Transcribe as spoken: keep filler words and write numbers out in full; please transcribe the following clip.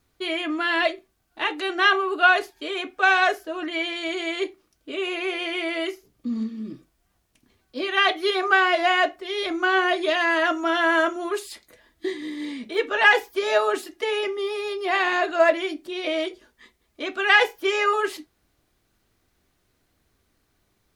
Май, а к нам в гости посулись. И родимая ты моя мамушка, и прости уж ты меня, горький, и прости уж